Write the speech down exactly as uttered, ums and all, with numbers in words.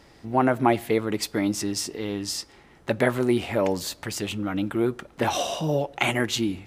One of my favorite experiences is the Beverly Hills Precision Running Group. The whole energy